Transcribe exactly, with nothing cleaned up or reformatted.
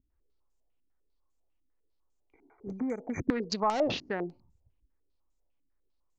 Сбер, ты что, издеваешься?